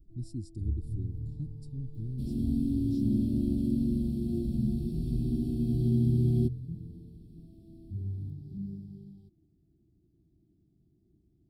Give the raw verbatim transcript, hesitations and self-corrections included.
Missus Durbeyfield clapped her hands like a child.